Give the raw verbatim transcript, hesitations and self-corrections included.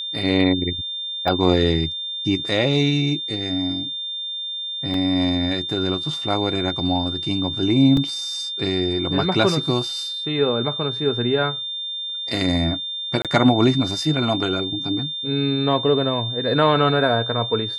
Eh, algo de Kid A. eh, eh, este de Lotus Flower era como The King of the Limbs. Eh, los El más más clásicos. conocido, el más conocido sería. Eh, pero Karma Police, no sé si era el nombre del álbum también. Mm, No, creo que no. Era- no, no, no era Carnapolis.